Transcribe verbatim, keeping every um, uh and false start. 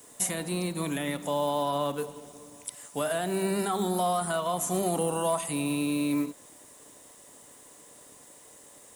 شديد العقاب وأن الله غفور رحيم.